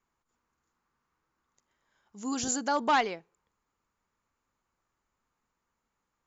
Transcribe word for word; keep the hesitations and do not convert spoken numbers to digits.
вы уже задолбали